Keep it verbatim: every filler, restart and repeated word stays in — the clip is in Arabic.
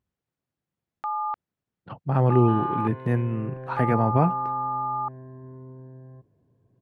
هما عملوا الاتنين حاجة مع بعض؟